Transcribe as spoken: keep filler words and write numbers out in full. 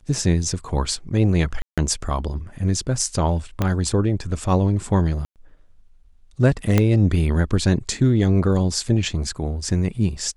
This is, of course, mainly a parent's problem and is best solved by resorting to the following formula. Let A and B represent two young girls finishing schools in the East.